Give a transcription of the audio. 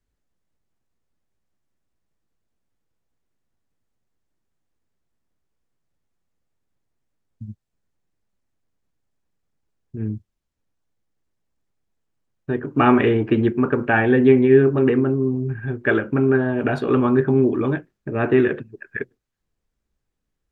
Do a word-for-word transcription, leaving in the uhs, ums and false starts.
Ừ. Thì các ba mẹ cái dịp mà cầm trại là dường như ban đêm mình cả lớp mình, à, đa số là mọi người không ngủ luôn á, ra chơi lửa.